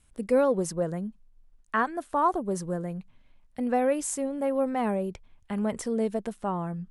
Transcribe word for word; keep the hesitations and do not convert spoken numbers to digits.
The girl was willing, and the father was willing, and very soon they were married and went to live at the farm.